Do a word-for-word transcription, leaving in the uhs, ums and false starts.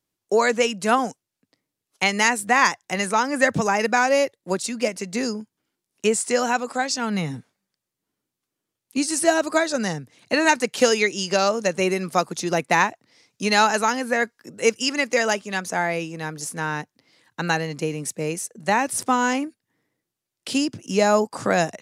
or they don't. And that's that. And as long as they're polite about it, what you get to do is still have a crush on them. You should still have a crush on them. It doesn't have to kill your ego that they didn't fuck with you like that. You know, as long as they're, if, even if they're like, you know, I'm sorry, you know, I'm just not, I'm not in a dating space. That's fine. Keep yo crud.